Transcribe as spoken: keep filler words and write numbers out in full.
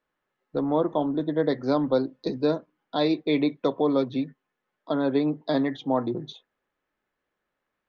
The more complicated example is the I-adic topology on a ring and its modules.